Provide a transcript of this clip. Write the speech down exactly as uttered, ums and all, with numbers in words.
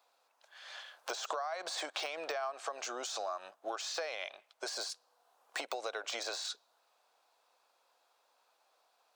The scribes who came down from Jerusalem were saying, this is people that are Jesus'